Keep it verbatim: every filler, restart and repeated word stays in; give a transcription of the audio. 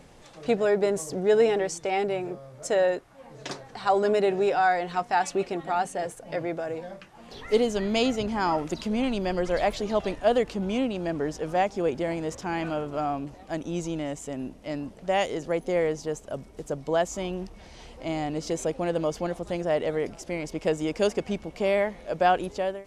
People have been really understanding to how limited we are and how fast we can process everybody. It is amazing how the community members are actually helping other community members evacuate during this time of um, uneasiness, and, and that is right there is just a, it's a blessing, and it's just like one of the most wonderful things I had ever experienced, because the Yokosuka people care about each other.